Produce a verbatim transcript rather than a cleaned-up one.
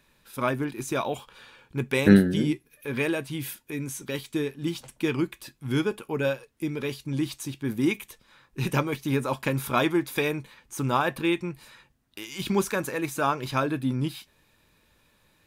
Freiwild ist ja auch eine Band, mhm. die relativ ins rechte Licht gerückt wird oder im rechten Licht sich bewegt. Da möchte ich jetzt auch kein Freiwild-Fan zu nahe treten. Ich muss ganz ehrlich sagen, ich halte die nicht